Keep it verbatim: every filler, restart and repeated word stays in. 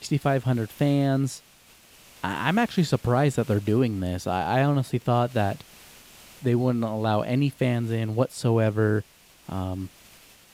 sixty-five hundred fans. I- I'm actually surprised that they're doing this. I-, I honestly thought that they wouldn't allow any fans in whatsoever. Um,